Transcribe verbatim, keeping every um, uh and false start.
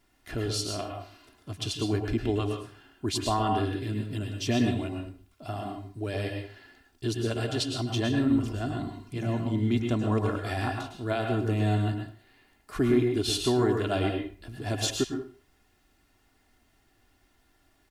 because uh, of just the way people have responded in, in a genuine um, way, is that I just, I'm genuine with them. You know, you meet them where they're at rather than create this story that I have scripted.